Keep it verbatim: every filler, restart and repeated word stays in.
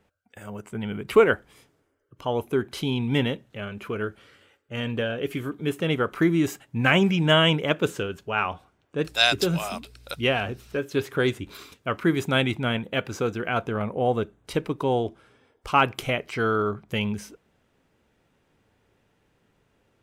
uh, what's the name of it? Twitter, Apollo thirteen Minute on Twitter. And uh, if you've missed any of our previous ninety-nine episodes, wow. That, that's wild. Yeah, it's, that's just crazy. Our previous ninety-nine episodes are out there on all the typical podcatcher things.